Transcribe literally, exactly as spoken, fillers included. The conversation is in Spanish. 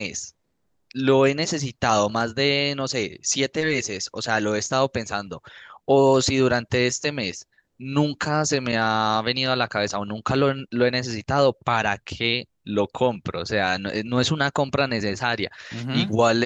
es, lo he necesitado más de, no sé, siete veces, o sea, lo he estado pensando, o si durante este mes nunca se me ha venido a la cabeza o nunca lo, lo he necesitado, ¿para qué lo compro? O sea, no, no es una compra necesaria. Ujú. Igual